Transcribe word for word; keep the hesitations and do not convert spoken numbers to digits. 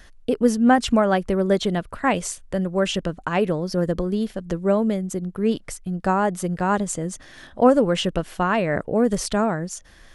It was much more like the religion of Christ than the worship of idols or the belief of the Romans and Greeks in gods and goddesses, or the worship of fire or the stars.